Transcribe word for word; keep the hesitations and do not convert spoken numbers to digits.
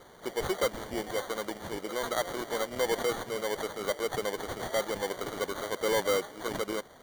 super szukać zdjęć, jak to na dzisiaj wygląda. Absolutnie nowoczesny, nowoczesne zaplecze, nowoczesny stadion, nowoczesne zaplecze hotelowe.